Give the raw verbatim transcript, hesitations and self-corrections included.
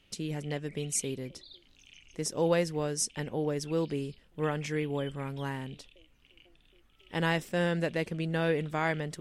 has never been ceded. This always was and always will be Wurundjeri Woiwurrung land. And I affirm that there can be no environmental